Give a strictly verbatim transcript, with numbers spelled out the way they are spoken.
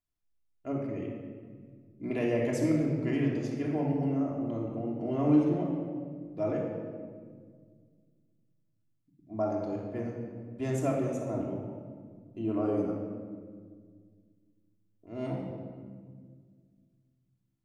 Ok. Mira, ya casi me tengo que ir, entonces si quieres jugamos una, una, un- una última. Dale. Vale, entonces piensa, piensa, piensa en algo y yo lo adivino. Mm,